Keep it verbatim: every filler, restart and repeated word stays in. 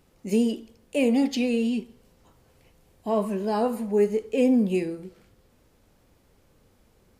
the energy of love within you